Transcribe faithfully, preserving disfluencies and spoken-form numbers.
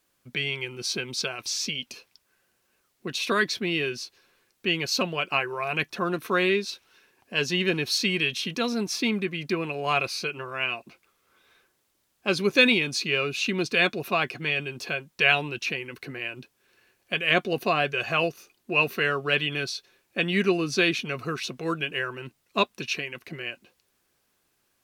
being in the CIMSAF seat, which strikes me as being a somewhat ironic turn of phrase, as even if seated, she doesn't seem to be doing a lot of sitting around. As with any N C Os, she must amplify command intent down the chain of command, and amplify the health, welfare, readiness, and utilization of her subordinate airmen up the chain of command.